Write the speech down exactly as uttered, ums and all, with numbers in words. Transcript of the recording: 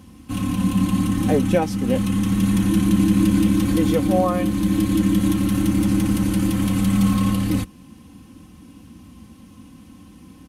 I adjusted it. Here's your horn.